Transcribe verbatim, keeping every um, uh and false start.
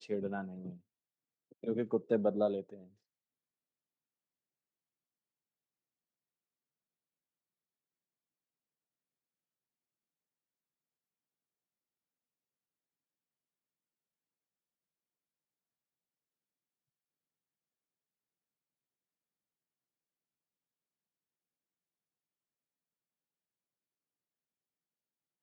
छेड़ना नहीं है, क्योंकि कुत्ते बदला लेते हैं।